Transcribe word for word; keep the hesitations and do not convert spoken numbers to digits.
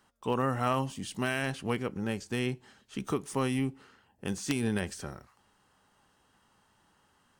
Go to her house, you smash, wake up the next day, she cook for you, and see you the next time.